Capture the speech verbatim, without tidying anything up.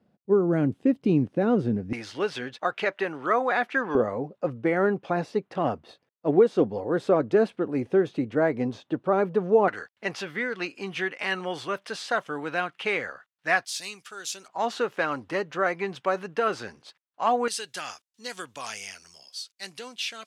where around fifteen thousand of these lizards are kept in row after row of barren plastic tubs. A whistleblower saw desperately thirsty dragons deprived of water and severely injured animals left to suffer without care. That same person also found dead dragons by the dozens. Always adopt, never buy animals, and don't shop